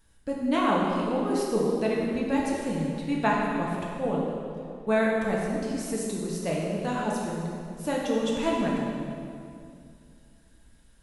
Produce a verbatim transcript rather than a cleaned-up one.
But now he almost thought that it would be better for him to be back at Rufford Hall, where at present his sister was staying with her husband, Sir George Penregan.